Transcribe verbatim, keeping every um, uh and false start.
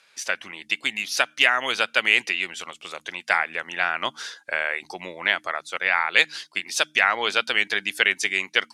Stati Uniti, quindi sappiamo esattamente, io mi sono sposato in Italia, a Milano, eh, in comune, a Palazzo Reale, quindi sappiamo esattamente le differenze che intercorrono